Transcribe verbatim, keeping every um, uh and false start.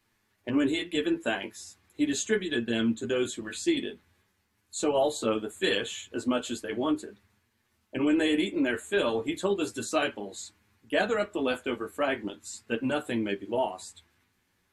And when he had given thanks, he distributed them to those who were seated, so also the fish, as much as they wanted. And when they had eaten their fill, he told his disciples, "Gather up the leftover fragments, that nothing may be lost."